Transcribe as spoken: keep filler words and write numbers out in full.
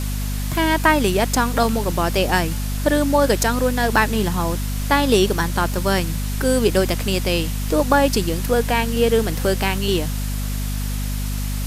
tha tai lý trong đâu một cái bó tê ấy rư môi cái trong luôn nơi bạp ni là hột tai lý của bạn tọt từ vệnh cứ bị đôi ta kia tê tua bay chỉ những thưa ca nghe rư mình thưa ca nghe